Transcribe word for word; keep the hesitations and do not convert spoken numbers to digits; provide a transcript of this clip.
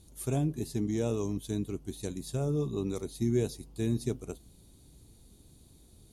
Frank es enviado a un centro especializado donde recibe asistencia para